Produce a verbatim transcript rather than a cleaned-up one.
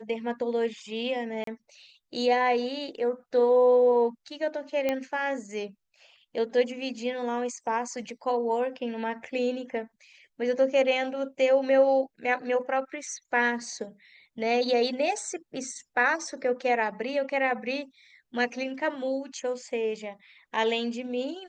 dermatologia, né? E aí eu tô. O que que eu tô querendo fazer? Eu tô dividindo lá um espaço de coworking numa clínica, mas eu tô querendo ter o meu, minha- meu próprio espaço, né? E aí, nesse espaço que eu quero abrir, eu quero abrir uma clínica multi, ou seja, além de mim,